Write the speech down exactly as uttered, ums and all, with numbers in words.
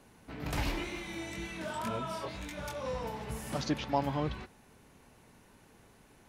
Nice. Nice deep smile, Mohammed.